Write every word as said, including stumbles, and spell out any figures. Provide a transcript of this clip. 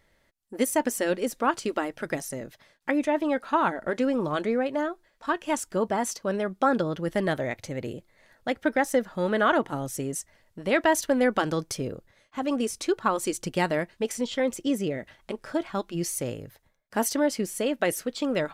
This episode is brought to you by Progressive. Are you driving your car or doing laundry right now? Podcasts go best when they're bundled with another activity. Like Progressive home and auto policies, they're best when they're bundled too. Having these two policies together makes insurance easier and could help you save. Customers who save by switching their